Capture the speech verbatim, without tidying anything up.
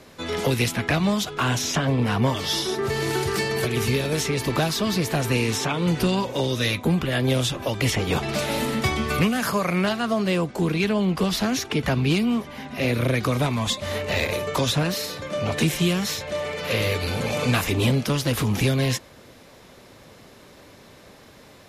Hoy destacamos a San Amós. Felicidades si es tu caso, si estás de santo o de cumpleaños o qué sé yo. Una jornada donde ocurrieron cosas que también eh, recordamos. Eh, cosas, noticias, eh, nacimientos, defunciones.